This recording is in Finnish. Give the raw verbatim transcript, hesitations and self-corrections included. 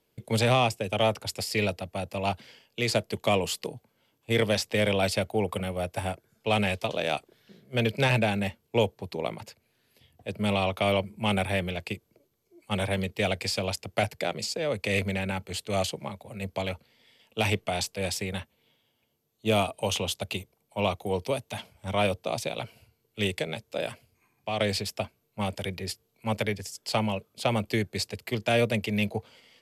kun se haasteita ratkaista sillä tapaa, että ollaan lisätty kalustua. Hirveästi erilaisia kulkuneuvoja tähän planeetalle ja me nyt nähdään ne lopputulemat. Että meillä alkaa olla Mannerheimilläkin, Mannerheimin tielläkin sellaista pätkää, missä ei oikein ihminen enää pysty asumaan, kun on niin paljon lähipäästöjä siinä. Ja Oslostakin ollaan kuultu, että he rajoittaa siellä liikennettä ja Pariisista, Madridista, Madridista saman, samantyyppistä. Että kyllä tämä jotenkin niin kuin